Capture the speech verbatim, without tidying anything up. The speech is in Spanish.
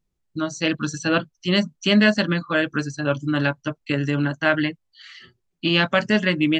No sé, el procesador tiene, tiende a ser mejor el procesador de una laptop que el de una tablet. Y aparte el rendimiento